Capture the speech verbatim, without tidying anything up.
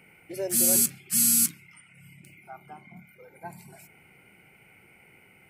Bisa teman.